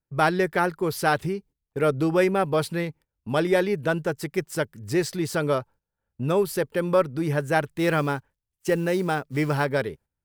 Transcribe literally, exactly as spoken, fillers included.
बाल्यकालको साथी र दुबईमा बस्ने मलयाली दन्तचिकित्सक जेस्लीसँग नौ सेप्टेम्बर दुई हजार तेह्रमा चेन्नईमा विवाह गरे।